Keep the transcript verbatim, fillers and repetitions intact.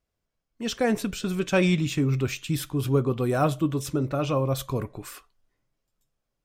Mieszkańcy przyzwyczaili się już do ścisku złego dojazdu do cmentarza oraz korków.